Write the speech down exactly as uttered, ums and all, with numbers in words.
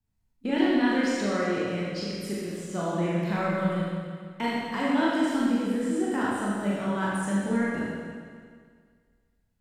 Yet another story in Chicken Soup for the Soul, The Empowered Woman. And I love this one because this is about something a lot simpler, but